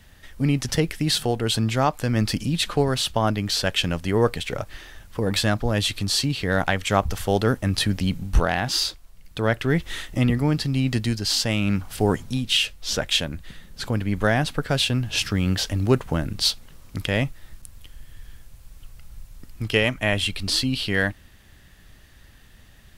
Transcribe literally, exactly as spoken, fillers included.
We need to take these folders and drop them into each corresponding section of the orchestra. For example, as you can see here, I've dropped the folder into the brass directory, and you're going to need to do the same for each section. It's going to be brass, percussion, strings, and woodwinds. Okay? Okay, as you can see here,